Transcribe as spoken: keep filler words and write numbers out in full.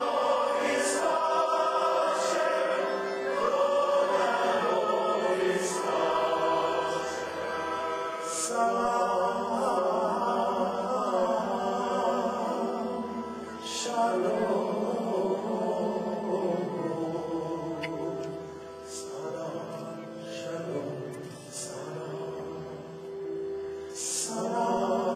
Salam,